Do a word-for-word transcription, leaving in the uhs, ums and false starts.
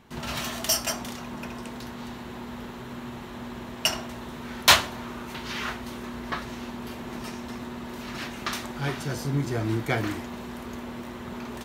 はい、じゃあ炭じゃにかいめ。